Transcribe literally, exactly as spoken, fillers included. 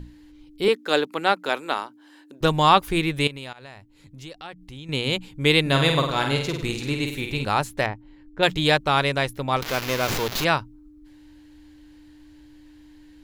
एह् कल्पना करना दमाग फेरी देने आह्‌ला ऐ जे हट्टी ने मेरे नमें मकानै च बिजली दी फिटिंग आस्तै घटिया तारें दा इस्तेमाल करने दा सोचेआ।